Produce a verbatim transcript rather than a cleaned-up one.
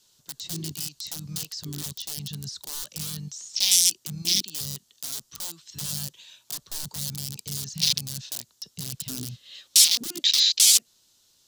opportunity to make some real change in the school and see immediate uh, proof that our programming is having an effect in the county? Well, I wanted to start